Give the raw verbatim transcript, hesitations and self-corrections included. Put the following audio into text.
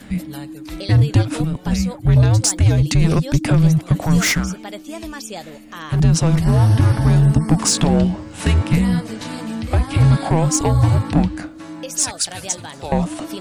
El arquitecto pasó ocho años de deliberación porque se parecía demasiado a... And as I wandered around the bookstore thinking, I came across a little book. Esta otra de Albano.